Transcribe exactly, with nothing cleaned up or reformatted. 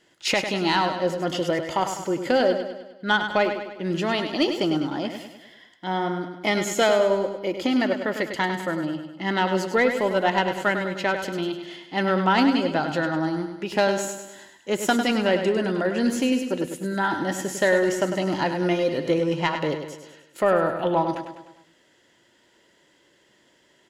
checking out as much as I possibly could, not quite enjoying anything in life. Um, and so it came at a perfect time for me. And I was grateful that I had a friend reach out to me and remind me about journaling, because it's something that I do in emergencies, but it's not necessarily something I've made a daily habit for a long time.